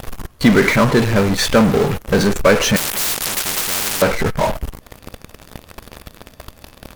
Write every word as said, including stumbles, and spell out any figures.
He recounted how he stumbled, as if by chance, into the lecture hall.